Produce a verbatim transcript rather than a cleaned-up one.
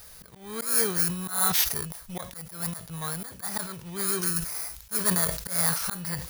really mastered what they're doing at the moment. They haven't really given it their one hundred